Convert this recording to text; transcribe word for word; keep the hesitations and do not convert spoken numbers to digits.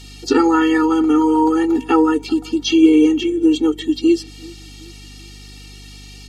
It's L I L M O O N L I T T G A N G. There's no two T's.